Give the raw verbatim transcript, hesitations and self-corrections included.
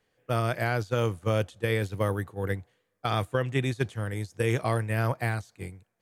uh, as of uh, today, as of our recording, uh, from Diddy's attorneys. They are now asking